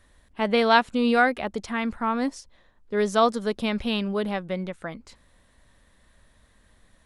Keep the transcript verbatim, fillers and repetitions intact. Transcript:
Had they left New York at the time promised, the result of the campaign would have been different.